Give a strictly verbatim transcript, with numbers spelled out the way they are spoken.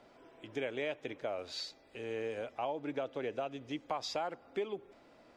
hidrelétricas, é, a obrigatoriedade de passar pelo